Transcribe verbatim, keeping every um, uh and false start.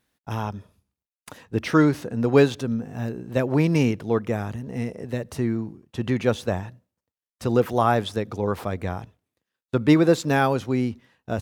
um, the truth and the wisdom uh, that we need, Lord God, and uh, that to, to do just that, to live lives that glorify God. So be with us now as we